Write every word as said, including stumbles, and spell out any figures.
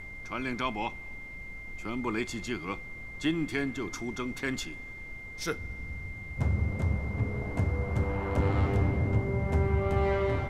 传令张伯，全部雷器集合，今天就出征天启。是。